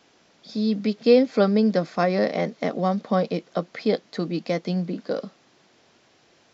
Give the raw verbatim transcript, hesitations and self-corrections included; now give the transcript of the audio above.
he began filming the fire and at one point it appeared to be getting bigger